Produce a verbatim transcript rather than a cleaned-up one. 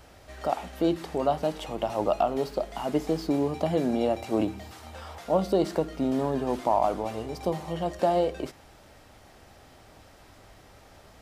काफ़ी थोड़ा सा छोटा होगा। और दोस्तों अब इससे शुरू होता है मेरा थ्योरी। और दोस्तों इसका तीनों जो पावर बॉल है दोस्तों हो सकता है